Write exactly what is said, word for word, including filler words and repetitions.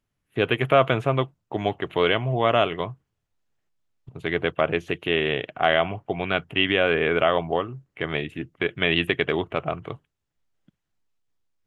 Fíjate que estaba pensando como que podríamos jugar algo. No sé qué te parece que hagamos como una trivia de Dragon Ball, que me dijiste, me dijiste que te gusta tanto.